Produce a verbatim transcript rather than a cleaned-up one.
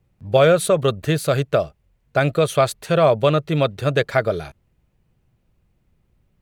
ବୟସ ବୃଦ୍ଧି ସହିତ, ତାଙ୍କ ସ୍ୱାସ୍ଥ୍ୟର ଅବନତି ମଧ୍ୟ ଦେଖାଗଲା ।